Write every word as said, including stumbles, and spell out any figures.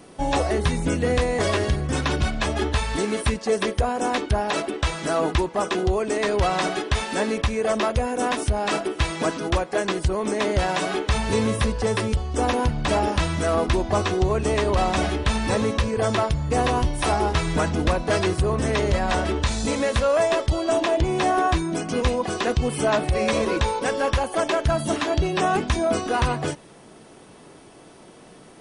Enzi zile mimi sichezi karata, naogopa kuolewa, na nikira magarasa watu watanizomea. Mimi sichezi karata, naogopa kuolewa, na nikira magarasa watu watanizomea. Nimezoea kula mali ya mtu na kusafiri, nataka sasa hadi nachoka.